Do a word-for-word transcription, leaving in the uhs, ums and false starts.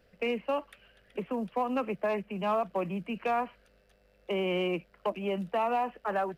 Eso es un fondo que está destinado a políticas eh, orientadas a la